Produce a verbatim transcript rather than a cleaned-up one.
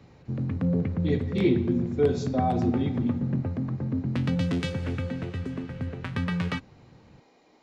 He appeared with the first stars of evening.